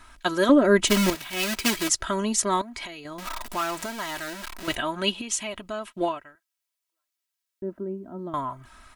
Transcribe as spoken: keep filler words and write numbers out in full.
A little urchin would hang to his pony's long tail, while the latter, with only his head above water, glided along.